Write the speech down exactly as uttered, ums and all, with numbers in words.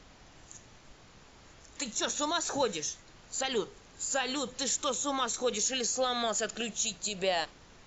Ты что, с ума сходишь? Салют, салют, ты что, с ума сходишь или сломался? Отключить тебя?